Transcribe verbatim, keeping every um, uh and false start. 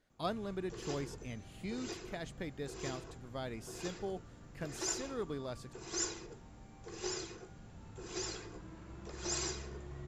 unlimited choice, and huge cash pay discounts to provide a simple, considerably less expensive